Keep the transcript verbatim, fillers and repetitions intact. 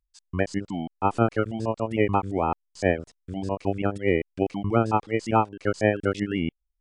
Mais surtout, afin que vous entendiez ma voix, certes, vous entendrez beaucoup moins appréciable que celle de Julie.